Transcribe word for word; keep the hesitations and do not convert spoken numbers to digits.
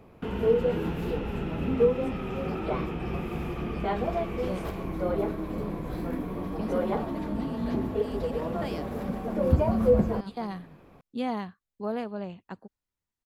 Ya, ya, boleh, boleh. Aku